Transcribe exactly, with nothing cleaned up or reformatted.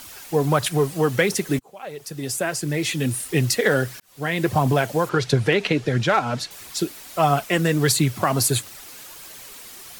were much were, were basically quiet to the assassination and, and terror rained upon Black workers to vacate their jobs, so, uh, and then receive promises